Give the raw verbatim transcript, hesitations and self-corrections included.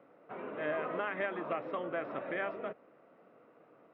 é, na realização dessa festa.